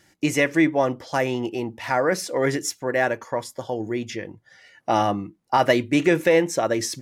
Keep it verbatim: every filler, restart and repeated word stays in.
is everyone playing in Paris or is it spread out across the whole region? Um, are they big events? Are they small